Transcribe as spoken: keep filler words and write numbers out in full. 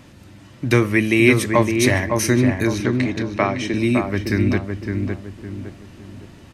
The village, the village of Jackson, of Jackson is located partially within the, within the